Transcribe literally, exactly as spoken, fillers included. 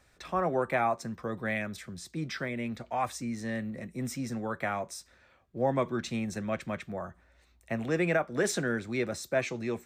ton of workouts and programs, from speed training to off-season and in-season workouts, warm-up routines, and much, much more. And Living It Up listeners, we have a special deal